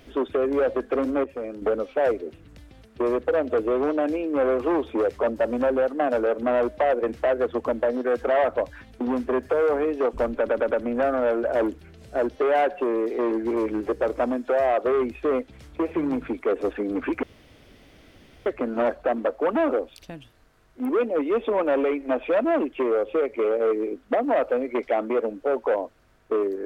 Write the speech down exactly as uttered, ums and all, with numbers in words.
Sucedió hace tres meses en Buenos Aires, que de pronto llegó una niña de Rusia, contaminó a la hermana, la hermana al padre, el padre a sus compañeros de trabajo, y entre todos ellos contaminaron al, al, al P H, el, el departamento A, B y C. ¿Qué significa eso? Significa que no están vacunados. Claro. Y bueno, y eso es una ley nacional, che, o sea que eh, vamos a tener que cambiar un poco eh,